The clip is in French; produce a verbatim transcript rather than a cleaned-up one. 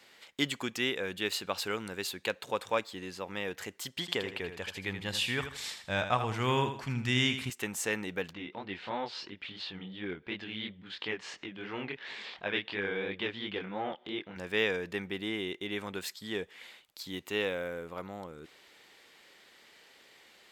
Et du côté euh, du F C Barcelone, on avait ce quatre trois trois qui est désormais euh, très typique avec euh, Ter Stegen bien sûr, euh, Araujo, Koundé, Christensen et Baldé en défense, et puis ce milieu Pedri, Busquets et De Jong avec euh, Gavi également, et on avait euh, Dembélé et, et Lewandowski euh, qui étaient euh, vraiment... Euh,